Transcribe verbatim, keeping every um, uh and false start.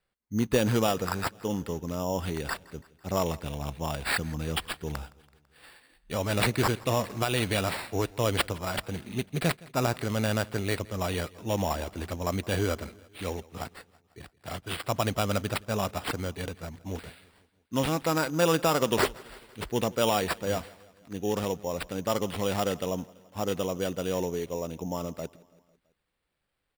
miten hyvältä se sitten tuntuu, kun nämä on ohi ja sitten rallatellaan vaan, jos semmoinen joskus tulee. Joo, meinasin kysyä tuohon väliin vielä, puhuit toimiston väestä, niin mikä tällä hetkellä menee näiden liigapelaajien loma-ajat, eli tavallaan miten hyötön joulupyhät viettää? Tapanin päivänä pitäisi pelata, se myö tiedetään, mutta muuten. No sanotaan näin, meillä oli tarkoitus, jos puhutaan pelaajista ja niin kuin urheilupuolesta, niin tarkoitus oli harjoitella, harjoitella vielä tällä jouluviikolla niin kuin maanantai,